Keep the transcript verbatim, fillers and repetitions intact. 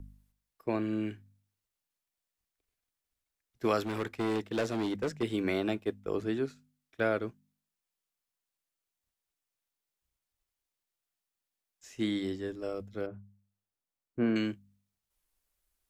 con... Tú vas mejor que, que las amiguitas, que Jimena, que todos ellos. Claro. Sí, ella es la otra. Mm,